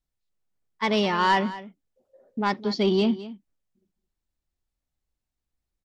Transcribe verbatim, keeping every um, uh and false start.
अरे यार, बात तो सही है।